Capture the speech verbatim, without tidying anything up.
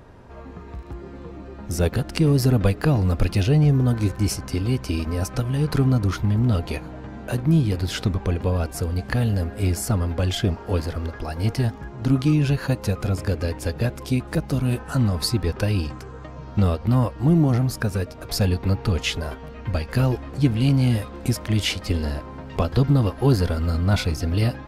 Загадки озера Байкал на протяжении многих десятилетий не оставляют равнодушными многих. Одни едут, чтобы полюбоваться уникальным и самым большим озером на планете, другие же хотят разгадать загадки, которые оно в себе таит. Но одно мы можем сказать абсолютно точно. Байкал – явление исключительное. Подобного озера на нашей Земле